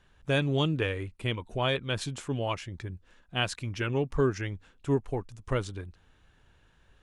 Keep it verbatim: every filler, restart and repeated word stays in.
Then one day came a quiet message from Washington asking General Pershing to report to the president.